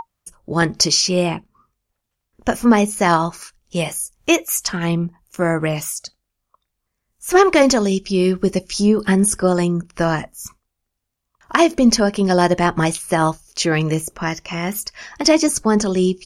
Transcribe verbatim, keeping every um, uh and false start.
want to share. But for myself, yes, it's time for a rest. So I'm going to leave you with a few unschooling thoughts. I have been talking a lot about myself during this podcast, and I just want to leave